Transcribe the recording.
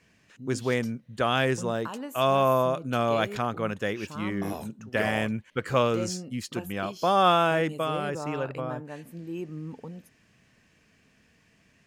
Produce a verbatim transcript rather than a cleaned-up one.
was when Di's like, oh, no, I can't go on a date with you, Dan, because you stood me up. Bye, bye, see you later, bye.